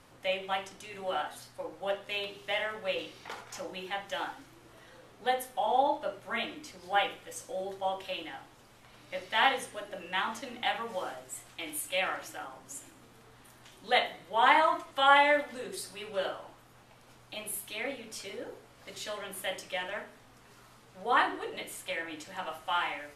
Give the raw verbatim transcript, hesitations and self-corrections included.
they'd like to do to us for what they'd better wait till we have done. Let's all but bring to life this old volcano, if that is what the mountain ever was, and scare ourselves. Let wildfire loose we will. And scare you too? The children said together. Why wouldn't it scare me to have a fire